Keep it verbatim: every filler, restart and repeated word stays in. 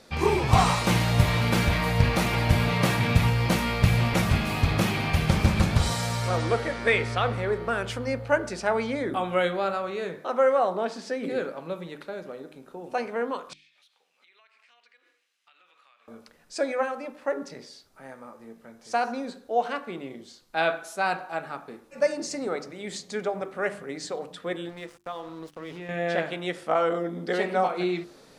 Look at this. I'm here with Madge from The Apprentice. How are you? I'm very well. How are you? I'm very well. Nice to see you. Good. I'm loving your clothes, man. You're looking cool. Thank you very much. You like a cardigan? I love a cardigan. So you're out of The Apprentice? I am out of The Apprentice. Sad news or happy news? Um, sad and happy. They insinuated that you stood on the periphery, sort of twiddling your thumbs, probably yeah. checking your phone, doing checking nothing.